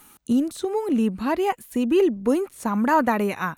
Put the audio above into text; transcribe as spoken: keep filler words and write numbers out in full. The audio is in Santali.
ᱤᱧ ᱥᱩᱢᱩᱝ ᱞᱤᱵᱷᱟᱨ ᱨᱮᱭᱟᱜ ᱥᱤᱵᱤᱞ ᱵᱟᱹᱧ ᱥᱟᱢᱲᱟᱣ ᱫᱟᱲᱮᱭᱟᱜᱼᱟ ᱾